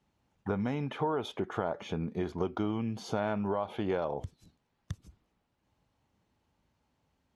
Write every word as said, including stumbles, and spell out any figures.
The main tourist attraction is Lagoon San Rafael.